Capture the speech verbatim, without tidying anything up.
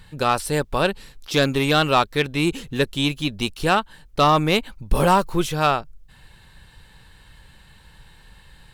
गासै पर चंद्रयान रॉकेट दी लकीर गी दिक्खेआ तां में बड़ा खुश हा।